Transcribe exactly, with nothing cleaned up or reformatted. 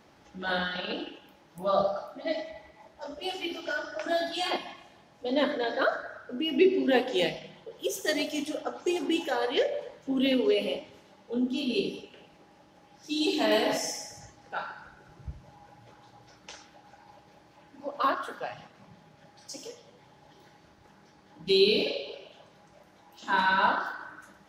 my work. मैंने अभी अभी तो काम पूरा किया है, मैंने अपना काम अभी अभी पूरा किया है। तो इस तरह के जो अभी अभी कार्य पूरे हुए हैं उनके लिए he has come, वो आ चुका है, ठीक है। They have